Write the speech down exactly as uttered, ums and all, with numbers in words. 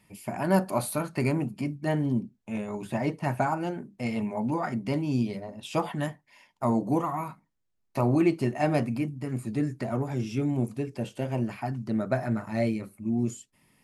فانا اتأثرت جامد جدا، آه، وساعتها فعلا آه، الموضوع اداني آه، شحنة او جرعة طولت الامد جدا. فضلت اروح الجيم وفضلت اشتغل لحد ما بقى معايا فلوس،